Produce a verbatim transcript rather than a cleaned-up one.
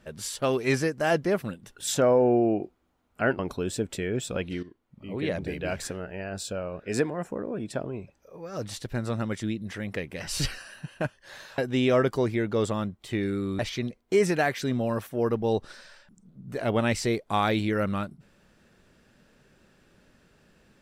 So is it that different? So aren't inclusive too? So like you, you oh yeah, deduct some, yeah. So is it more affordable? You tell me. Well, it just depends on how much you eat and drink, I guess. The article here goes on to question: is it actually more affordable? When I say I here, I'm not